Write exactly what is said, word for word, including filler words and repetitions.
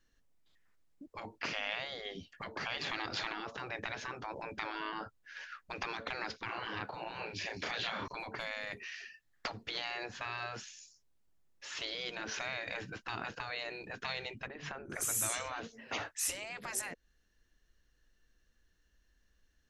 Ok, ok, suena, suena bastante interesante, un un tema, un tema que no es para nada común, siento yo, como que tú piensas, sí, no sé, es- está, está bien, está bien interesante, cuéntame más. Sí, pues eh,